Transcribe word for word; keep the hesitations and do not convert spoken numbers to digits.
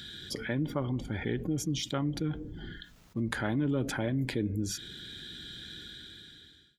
aus einfachen Verhältnissen stammte und keine Lateinkenntnisse